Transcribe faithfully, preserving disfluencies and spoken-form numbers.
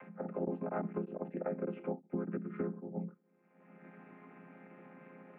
hat großen Einfluss auf die Altersstruktur in der Bevölkerung.